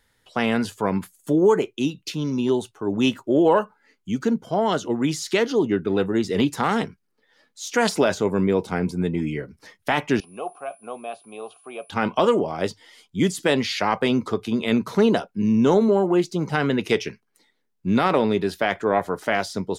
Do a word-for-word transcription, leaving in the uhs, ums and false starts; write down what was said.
plans from four to eighteen meals per week, or you can pause or reschedule your deliveries anytime. Stress less over meal times in the new year. Factor's no prep, no mess meals free up time. Otherwise, you'd spend shopping, cooking, and cleanup. No more wasting time in the kitchen. Not only does Factor offer fast, simple